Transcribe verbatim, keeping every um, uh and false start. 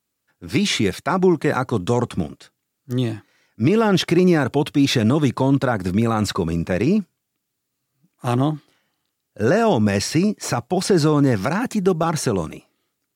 Vyššie v tabuľke ako Dortmund. Nie. Milan Škriniar podpíše nový kontrakt v milánskom Interi. Áno. Leo Messi sa po sezóne vráti do Barcelony.